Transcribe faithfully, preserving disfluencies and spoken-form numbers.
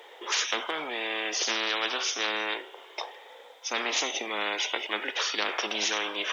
Je sais pas quoi, mais c'est, on va dire, c'est, c'est un médecin qui m'a, je sais pas, qui m'a plu parce qu'il est intelligent, il est